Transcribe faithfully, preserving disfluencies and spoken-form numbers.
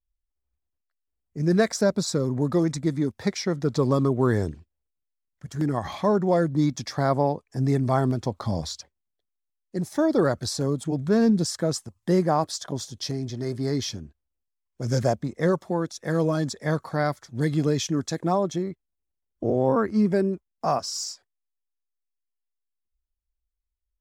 In the next episode, we're going to give you a picture of the dilemma we're in between our hardwired need to travel and the environmental cost. In further episodes, we'll then discuss the big obstacles to change in aviation, whether that be airports, airlines, aircraft, regulation, or technology, or even us.